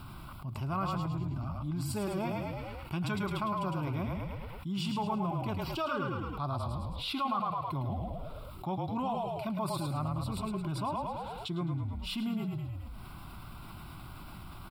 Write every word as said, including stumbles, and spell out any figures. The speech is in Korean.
뭐 대단하신 분입니다. 일 세대 벤처기업 창업자들에게 이십억 원 넘게 투자를 받아서 실험학교 거꾸로 캠퍼스라는 것을 설립해서 지금 시민